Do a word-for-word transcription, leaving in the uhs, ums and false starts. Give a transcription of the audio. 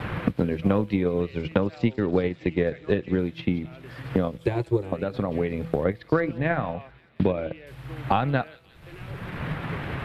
And there's no deals, there's no secret way to get it really cheap. You know, that's what I, that's what I'm waiting for. It's great now, but I'm not